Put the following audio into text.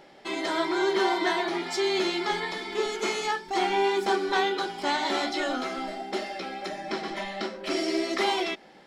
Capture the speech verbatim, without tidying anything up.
너무도 많지만 그대 앞에서 말 못하죠.